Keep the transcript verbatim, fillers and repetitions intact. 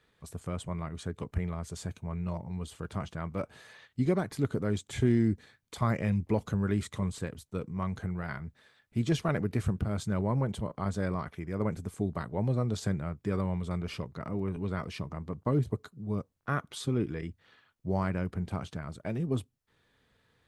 That's the first one, like we said, got penalised. The second one not, and was for a touchdown. But you go back to look at those two tight end block and release concepts that Monken ran. He just ran it with different personnel. One went to Isaiah Likely, the other went to the fullback. One was under centre, the other one was under shotgun, was, was out the shotgun. But both were, were absolutely wide open touchdowns. And it was